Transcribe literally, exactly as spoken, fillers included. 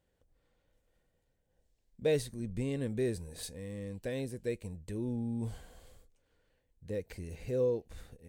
basically being in business and things that they can do that could help